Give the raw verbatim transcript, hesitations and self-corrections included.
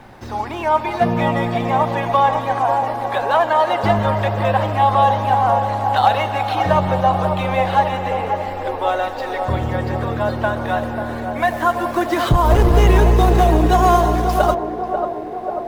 सोनिया भी लगन गियां फिर बारियां गल्लां नाल जदों टकराइयां वारियां तारे देखी लब लब किवें हरदे दुबारा चल कोइयां जदों रातां कर मैं सब कुछ हार तेरे उत्तों लाऊंगा।